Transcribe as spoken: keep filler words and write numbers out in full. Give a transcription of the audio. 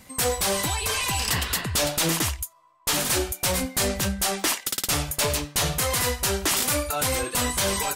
Under the